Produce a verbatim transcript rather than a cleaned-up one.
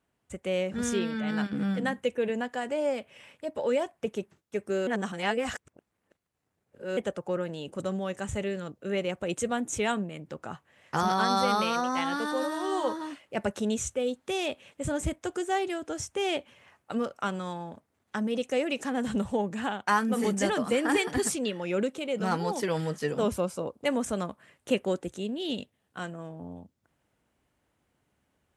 せてほしいみたいな、うんうん、ってなってくる中でやっぱ親って結局なんだ跳ね上げ出たところに子供を行かせるの上でやっぱり一番治安面とかその安全面みたいなところをやっぱ気にしていて、でその説得材料としてああのアメリカよりカナダの方が、まあ、もちろん全然都市にもよるけれどもまあもちろんもちろんそうそうそうでもその傾向的にあの